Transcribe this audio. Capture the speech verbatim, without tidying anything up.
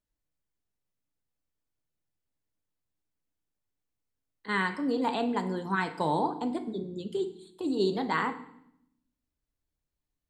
À, có nghĩa là em là người hoài cổ, em thích nhìn những cái cái gì nó đã